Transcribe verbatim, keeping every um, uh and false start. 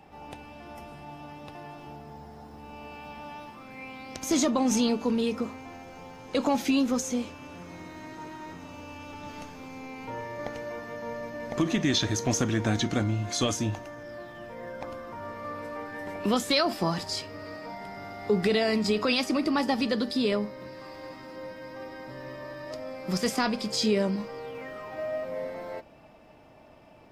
Seja bonzinho comigo. Eu confio em você. Por que deixa a responsabilidade pra mim, sozinho? Você é o forte. O grande, e conhece muito mais da vida do que eu. Você sabe que te amo.